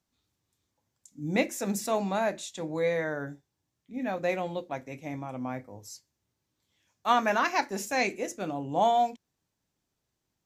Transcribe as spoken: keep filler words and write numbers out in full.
mix them so much to where, you know, they don't look like they came out of Michael's. Um, and I have to say, it's been a long